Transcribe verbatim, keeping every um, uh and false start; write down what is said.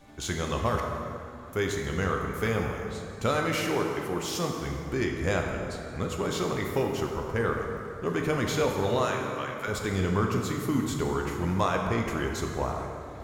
Focusing on the heart, facing American families. Time is short before something big happens, and that's why so many folks are preparing. They're becoming self-reliant by investing in emergency food storage from My Patriot Supply.